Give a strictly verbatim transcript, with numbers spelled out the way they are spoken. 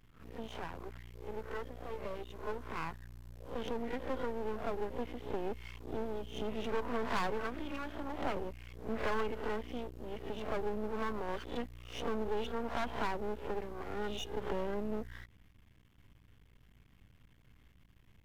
fechado, ele trouxe essa ideia de voltar. Os jornalistas resolviam fazer o T C C e esse de documentário não teriam essa matéria. Então ele trouxe isso de fazermos uma amostra. Estamos desde o ano passado nos programando, estudando.